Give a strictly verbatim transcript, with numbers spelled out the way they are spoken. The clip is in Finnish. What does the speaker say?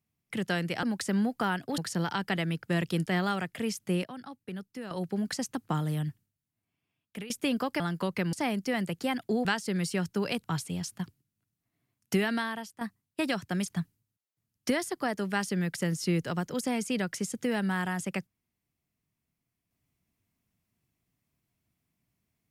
Rekrytointiammuksen mukaan uusimuksella Academic Workintaja Laura Kristi on oppinut työuupumuksesta paljon. Kristiin kokeillaan kokemus usein työntekijän väsymys johtuu et-asiasta, työmäärästä ja johtamista. Työssä koetun väsymyksen syyt ovat usein sidoksissa työmäärään sekä